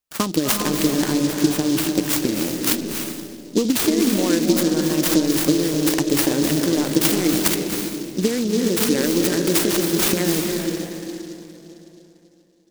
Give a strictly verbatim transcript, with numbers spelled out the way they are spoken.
accomplished after the highest experience. We'll be sharing more of these alumni stories later in this episode and throughout the series. Very new this year was our decision to share